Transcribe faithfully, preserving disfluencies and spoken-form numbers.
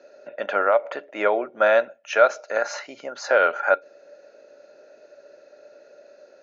interrupted the old man just as he himself had